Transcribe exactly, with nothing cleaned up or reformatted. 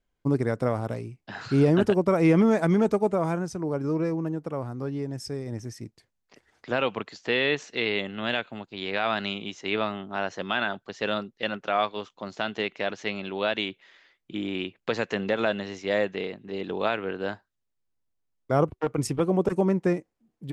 uno quería trabajar ahí. Y a mí me tocó, tra- y a mí, me- a mí me tocó trabajar en ese lugar. Yo duré un año trabajando allí en ese, en ese sitio. Claro, porque ustedes eh, no era como que llegaban y, y se iban a la semana, pues eran, eran trabajos constantes de quedarse en el lugar y, y pues atender las necesidades de, del lugar, ¿verdad? Claro, pero al principio, como te comenté, yo